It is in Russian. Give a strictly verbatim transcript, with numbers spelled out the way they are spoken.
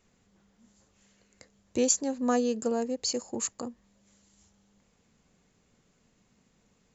песня в моей голове психушка